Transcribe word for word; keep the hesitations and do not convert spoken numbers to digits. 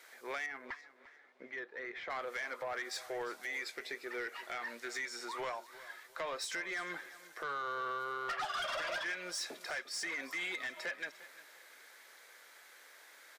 lambs get a shot of antibodies for these particular um, diseases as well. Clostridium perfringens type C and D and tetanus